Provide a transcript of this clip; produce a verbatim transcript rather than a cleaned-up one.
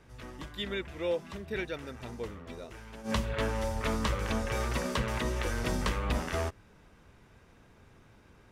입김을 불어 형태를 잡는 방법입니다.